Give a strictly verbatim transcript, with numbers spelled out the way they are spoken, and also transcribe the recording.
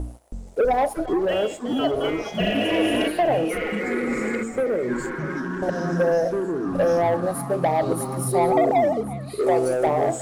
Eu acho, eu acho que é diferente. Diferente. Ainda é, alguns cuidados que são pode estar